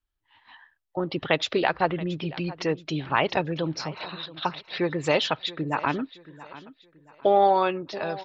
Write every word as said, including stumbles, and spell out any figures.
Und die Brettspielakademie, die bietet die Weiterbildung zur Fachkraft für Gesellschaftsspiele an. Und äh,